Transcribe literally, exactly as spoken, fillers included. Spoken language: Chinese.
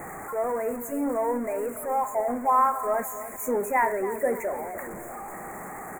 何为金楼梅科红花和属下的一个种。